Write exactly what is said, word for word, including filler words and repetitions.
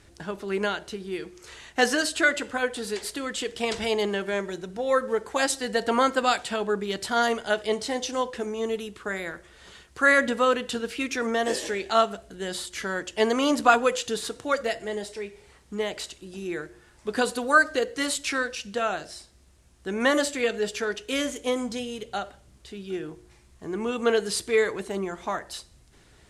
Hopefully not to you. As this church approaches its stewardship campaign in November, the board requested that the month of October be a time of intentional community prayer. Prayer devoted to the future ministry of this church and the means by which to support that ministry next year. Because the work that this church does, the ministry of this church, is indeed up to you and the movement of the Spirit within your hearts.